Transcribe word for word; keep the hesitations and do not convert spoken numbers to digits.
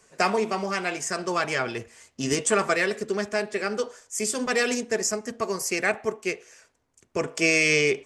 Estamos y vamos analizando variables. Y de hecho las variables que tú me estás entregando sí son variables interesantes para considerar porque, porque